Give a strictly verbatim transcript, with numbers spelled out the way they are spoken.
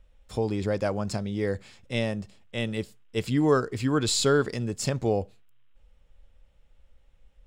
holies, right? That one time a year. And, and if, if you were, if you were to serve in the temple